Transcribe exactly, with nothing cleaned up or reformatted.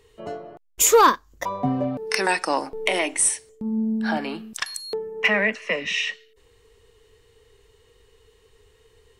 Truck. Caracal. Eggs. Honey. Parrotfish.